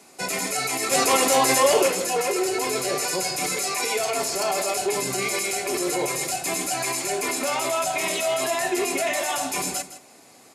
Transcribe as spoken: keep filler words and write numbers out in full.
Y abrazada conmigo, me gustaba que yo le dijera